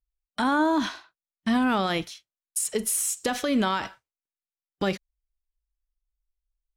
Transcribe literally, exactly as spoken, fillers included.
Uh, I don't know, like, it's, it's definitely not, like,